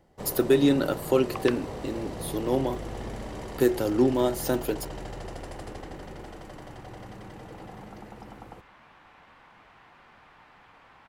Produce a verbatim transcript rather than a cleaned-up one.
Rebellion erfolgten in Sonoma, Petaluma, San Francisco.